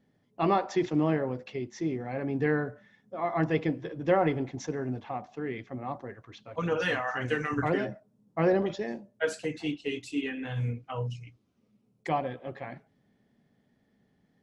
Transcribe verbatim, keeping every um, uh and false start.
I'm not too familiar with K T, right? I mean, they're, aren't they, they're not even considered in the top three from an operator perspective. Oh, no, they are. They're number are two. They? Are they number two? S K T, K T, and then L G. Got it. Okay.